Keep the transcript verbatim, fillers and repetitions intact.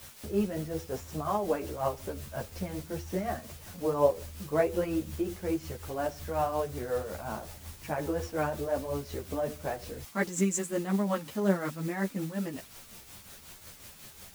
Even just a small weight loss of, of ten percent will greatly decrease your cholesterol, your uh, triglyceride levels, your blood pressure. Heart disease is the number one killer of American women.